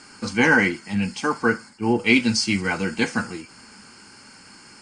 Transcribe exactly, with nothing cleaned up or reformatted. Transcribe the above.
vary and interpret dual agency rather differently.